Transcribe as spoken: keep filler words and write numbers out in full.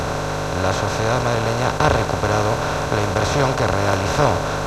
La sociedad madrileña ha recuperado la inversión que realizó